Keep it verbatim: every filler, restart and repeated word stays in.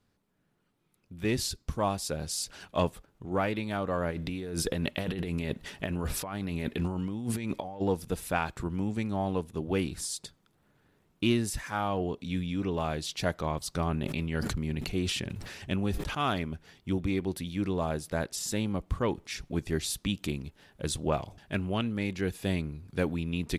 This process of writing out our ideas and editing it and refining it and removing all of the fat, removing all of the waste, is how you utilize Chekhov's gun in your communication. And with time, you'll be able to utilize that same approach with your speaking as well. And one major thing that we need to